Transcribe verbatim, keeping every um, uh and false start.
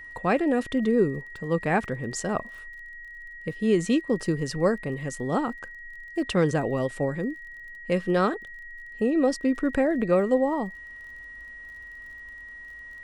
quite enough to do to look after himself. If he is equal to his work and has luck, it turns out well for him. If not, he must be prepared to go to the wall.